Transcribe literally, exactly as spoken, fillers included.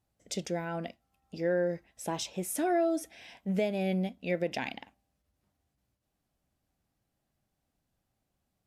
to drown your slash his sorrows than in your vagina.